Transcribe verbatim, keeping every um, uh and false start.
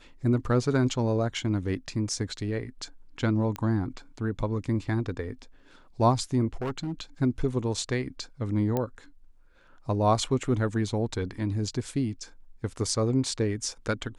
In the presidential election of eighteen sixty-eight, General Grant, the Republican candidate, lost the important and pivotal state of New York, a loss which would have resulted in his defeat if the Southern states that took